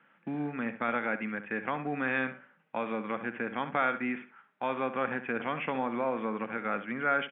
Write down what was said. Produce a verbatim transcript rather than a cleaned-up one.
او محور قدیم تهران بومهن، آزادراه تهران پردیس، آزادراه تهران شمال و آزادراه قزوین رشت